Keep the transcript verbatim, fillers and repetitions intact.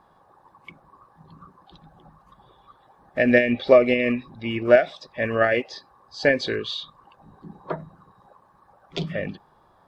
and then plug in the left and right sensors and